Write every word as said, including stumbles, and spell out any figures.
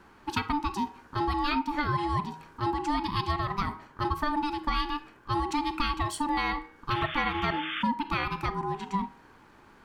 capantati omo ñanti ha o yoodi omo jooɗi e jolorgal omo fawndiri koyɗe omo jogi kaytal surnal omo tara ngam humpitaade kabaruuji joni